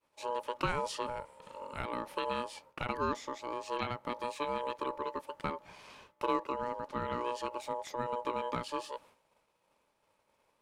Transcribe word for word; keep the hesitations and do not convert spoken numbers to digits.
significancia a los fines cargosos, es decir, a las pretensiones del Ministerio Público Fiscal, creo que hemos demostrado en la audiencia que son sumamente ventajosas.